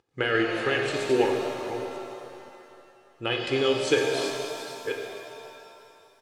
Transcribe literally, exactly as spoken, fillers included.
Married Francis Warren. nineteen oh six.